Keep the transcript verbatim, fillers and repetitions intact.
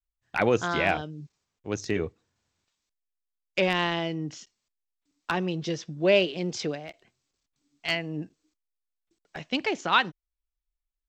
I was, um, yeah, I was too. And I mean, just way into it. And I think I saw it